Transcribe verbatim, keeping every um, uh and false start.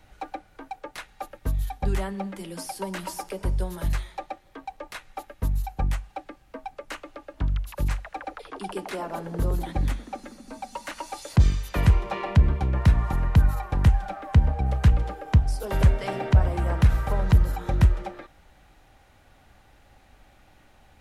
Durante los sueños que te toman y que te abandonan. Suéltate para ir al fondo.